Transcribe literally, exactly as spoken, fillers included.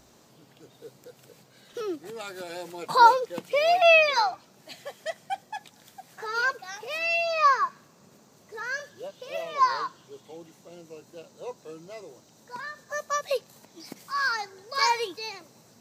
You're not gonna have much Come luck here! Come here! Come yep, here! Right. Just hold your hands like that. Oh, there's another one. Come, puppy! Oh, I love him!